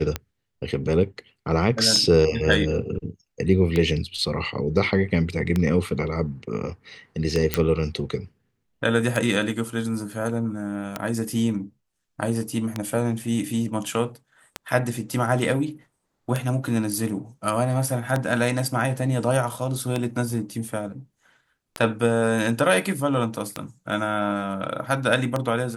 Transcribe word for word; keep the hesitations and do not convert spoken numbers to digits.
كده، واخد بالك، على انا عكس دي حقيقة. ليج اوف ليجندز بصراحة. وده حاجة كانت بتعجبني قوي في الألعاب آه، اللي زي فالورنت وكده. لا لا، دي حقيقة. ليج اوف ليجندز فعلا آه، عايزة تيم. عايزة تيم. احنا فعلا في في ماتشات حد في التيم عالي قوي واحنا ممكن ننزله، او انا مثلا حد الاقي ناس معايا تانية ضايعة خالص وهي اللي تنزل التيم فعلا. طب آه، انت رأيك ايه في فالورانت اصلا؟ انا حد قال لي برضو عليها